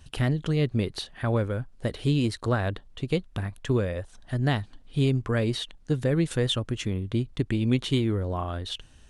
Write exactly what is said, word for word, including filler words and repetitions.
He candidly admits, however, that he is glad to get back to Earth and that he embraced the very first opportunity to be materialized.